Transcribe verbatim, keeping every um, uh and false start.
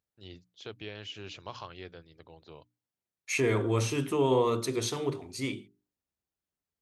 你这边是什么行业的？您的工作？是，我是做这个生物统计。